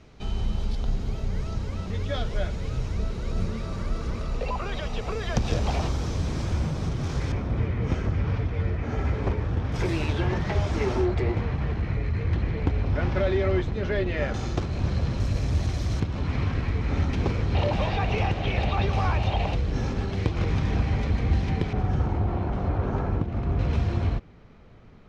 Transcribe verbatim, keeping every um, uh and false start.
Сейчас же! Прыгайте, прыгайте! Контролирую снижение. Уходи от них, твою мать!